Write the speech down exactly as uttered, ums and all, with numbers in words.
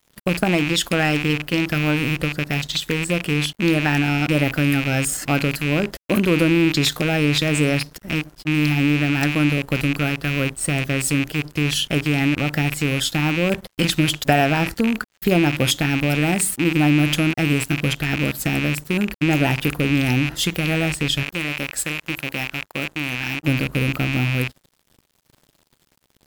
Ott van egy iskola egyébként, ahol hitoktatást is végzek, és nyilván a gyerekanyag az adott volt. Ondódon nincs iskola, és ezért egy néhány éve már gondolkodunk rajta, hogy szervezzünk itt is egy ilyen vakációs tábort, és most belevágtunk. Félnapos tábor lesz, míg Nagymacson egész napos tábort szerveztünk. Meglátjuk, hogy milyen sikere lesz, és a gyerekek szeretni fogják, akkor nyilván gondolkodunk abban, hogy